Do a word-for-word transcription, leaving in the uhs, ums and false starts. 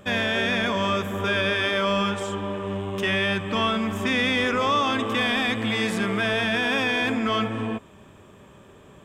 Ο Θεός και των θυρών και κλεισμένων